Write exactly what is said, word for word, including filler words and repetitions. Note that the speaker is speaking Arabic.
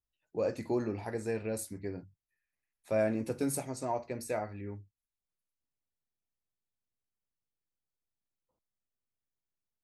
وقتي كله لحاجة زي الرسم كده. فيعني انت تنصح مثلا اقعد كام ساعة في اليوم؟